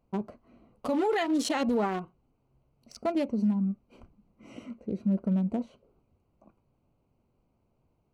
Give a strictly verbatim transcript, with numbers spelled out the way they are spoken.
Tak. Komura mi siadła! Skąd ja to znam? To jest mój komentarz.